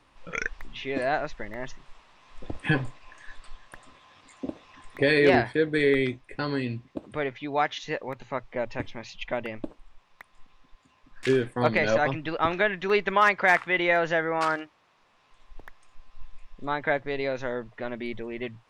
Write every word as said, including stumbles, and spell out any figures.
Did you hear that? That's pretty nasty. Okay, yeah. We should be coming. But if you watched it, what the fuck? Uh, text message, goddamn. Dude, from okay, so I can do. I'm gonna delete the Minecraft videos, everyone. Minecraft videos are gonna be deleted